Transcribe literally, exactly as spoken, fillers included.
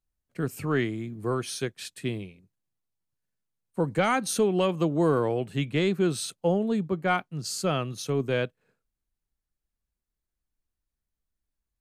chapter three, verse sixteen. For God so loved the world, he gave his only begotten Son, so that